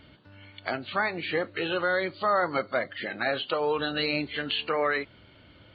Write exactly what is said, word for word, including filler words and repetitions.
And friendship is a very firm affection, as told in the ancient story